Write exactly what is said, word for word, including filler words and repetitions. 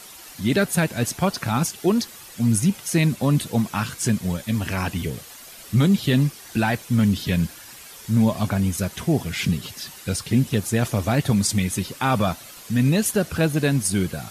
Jederzeit als Podcast und um siebzehn und um achtzehn Uhr im Radio. München bleibt München, nur organisatorisch nicht. Das klingt jetzt sehr verwaltungsmäßig, aber Ministerpräsident Söder